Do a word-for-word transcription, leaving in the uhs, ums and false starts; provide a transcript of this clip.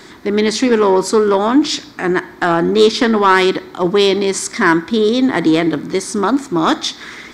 The ministry will also launch an, a nationwide awareness campaign at the end of this month, March,